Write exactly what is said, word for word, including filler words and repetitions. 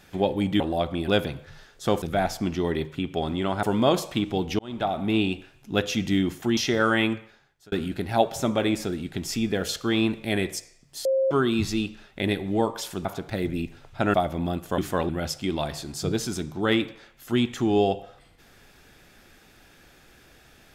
what we do for LogMe living. So for the vast majority of people, and you don't have, for most people, join dot me lets you do free sharing so that you can help somebody, so that you can see their screen, and it's super easy and it works for them to pay the one hundred five dollars a month for, for a rescue license. So this is a great free tool